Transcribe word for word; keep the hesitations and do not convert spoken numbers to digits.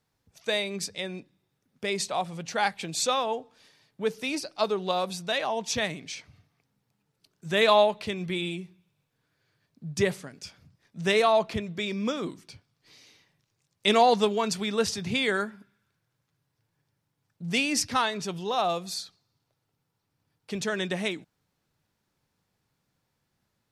things in based off of attraction. So, with these other loves, they all change. They all can be different. They all can be moved. In all the ones we listed here, these kinds of loves can turn into hate.